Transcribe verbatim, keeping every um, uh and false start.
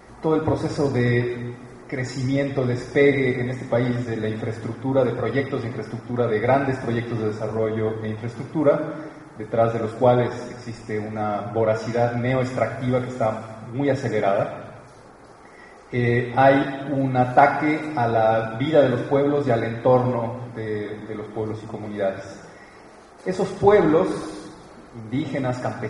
todo el proceso de crecimiento, despegue en este país de la infraestructura, de proyectos de infraestructura, de grandes proyectos de desarrollo de infraestructura, detrás de los cuales existe una voracidad neoextractiva que está muy acelerada. Eh, hay un ataque a la vida de los pueblos y al entorno de, de los pueblos y comunidades. Esos pueblos, indígenas, campesinos,